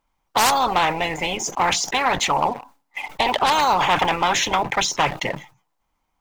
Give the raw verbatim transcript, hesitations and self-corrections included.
All my movies are spiritual, and all have an emotional perspective.